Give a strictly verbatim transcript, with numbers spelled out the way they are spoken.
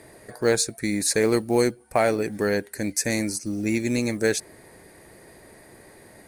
Recipe: Sailor Boy pilot bread contains leavening and vegetables.